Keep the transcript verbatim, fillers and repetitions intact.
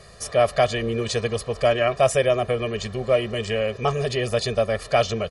w każdej minucie tego spotkania. Ta seria na pewno będzie długa i będzie, mam nadzieję, zacięta tak jak w każdym meczu.